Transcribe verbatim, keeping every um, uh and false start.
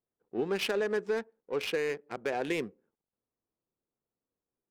הוא משלם את זה, או שהבעלים